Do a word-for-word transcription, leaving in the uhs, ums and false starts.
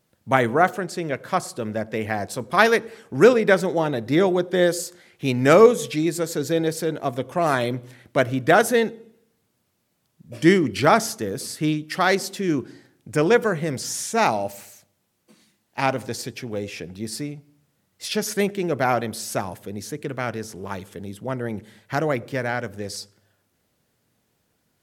by referencing a custom that they had. So Pilate really doesn't want to deal with this. He knows Jesus is innocent of the crime, but he doesn't do justice. He tries to deliver himself out of the situation. Do you see? He's just thinking about himself, and he's thinking about his life, and he's wondering, how do I get out of this